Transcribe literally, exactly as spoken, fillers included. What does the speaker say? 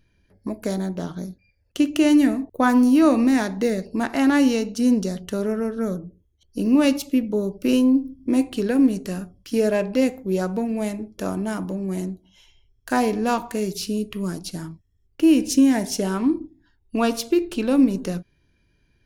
mukene doki ki kenyo kwany yo me adek ma en aye Jinja Tororo Road ingwec pi bor piny me kilomita pyera adek wi abongwen tono abongwen ka ilokke icingi tung acam ki icingi acam ngwec pi kilomita